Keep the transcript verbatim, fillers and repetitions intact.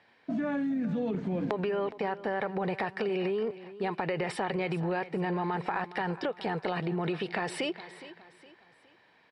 Mobil teater boneka keliling yang pada dasarnya dibuat dengan memanfaatkan truk yang telah dimodifikasi